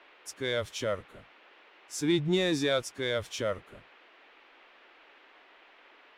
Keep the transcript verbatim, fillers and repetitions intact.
Овчарка. Среднеазиатская овчарка.